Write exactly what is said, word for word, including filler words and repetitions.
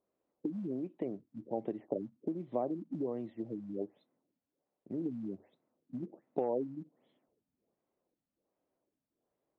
Tem um item em Counter-Strike que ele vale milhões de reais. Milhões. Não pode.